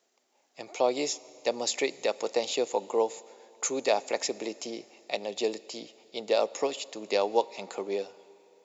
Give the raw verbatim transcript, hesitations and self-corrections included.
Employees demonstrate their potential for growth through their flexibility and agility in their approach to their work and career.